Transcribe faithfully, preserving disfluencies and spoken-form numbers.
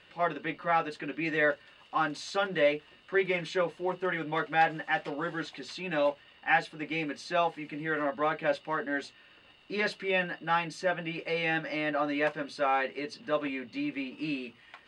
part of the big crowd that's going to be there on Sunday. Pre-game show four thirty with Mark Madden at the Rivers Casino. As for the game itself, you can hear it on our broadcast partners, E S P N nine seventy A M, and on the F M side, it's W D V E.